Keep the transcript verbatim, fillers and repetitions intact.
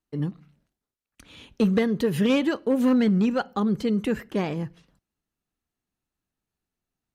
Ik ben tevreden over mijn nieuwe ambt in Turkije.